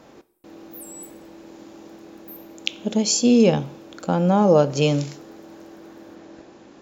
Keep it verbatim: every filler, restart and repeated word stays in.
россия канал один